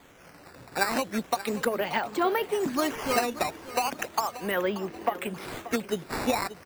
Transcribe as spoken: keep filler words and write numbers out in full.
And I hope you fucking go to hell. Don't make things look good. Hold the fuck up, Millie, you fucking stupid cat.